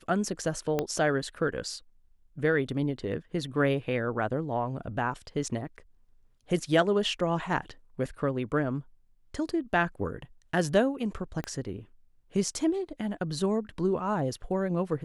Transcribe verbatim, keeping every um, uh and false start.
unsuccessful Cyrus Curtis. Very diminutive, his gray hair rather long abaft his neck. His yellowish straw hat, with curly brim, tilted backward, as though in perplexity. His timid and absorbed blue eyes poring over